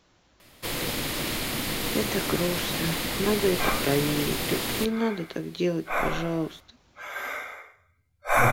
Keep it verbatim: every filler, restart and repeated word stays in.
Это грустно. Надо это проверить. Только не надо так делать, пожалуйста.